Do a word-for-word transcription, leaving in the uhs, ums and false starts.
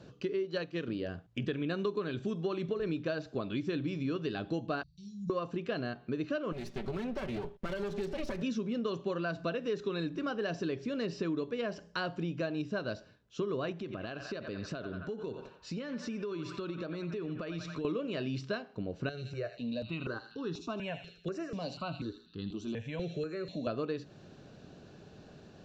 que ella querría. Y terminando con el fútbol y polémicas, cuando hice el vídeo de la Copa Africana, me dejaron este comentario: para los que estáis aquí subiéndoos por las paredes con el tema de las selecciones europeas africanizadas, solo hay que pararse a pensar un poco. Si han sido históricamente un país colonialista, como Francia, Inglaterra o España, pues es más fácil que en tu selección jueguen jugadores